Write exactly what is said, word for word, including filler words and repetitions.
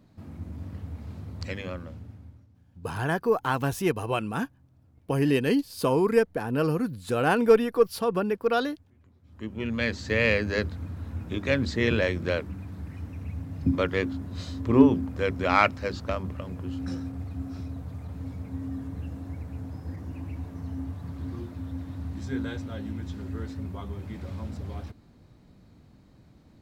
भाडाको आवासीय भवनमा पहिले नै सौर्य प्यानलहरू जडान गरिएको छ भन्ने कुराले People may say that you can say like that, but it's proved that the earth has come from Krishna. You said last night you mentioned a verse in the Bhagavad Gita, Ham Savachya.